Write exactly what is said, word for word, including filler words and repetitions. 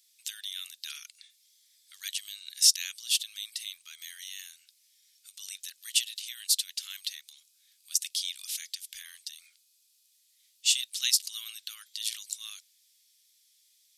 thirty on the dot, a regimen established and maintained by Marianne, who believed that rigid adherence to a timetable was the key to effective parenting. She had placed glow-in-the-dark digital clock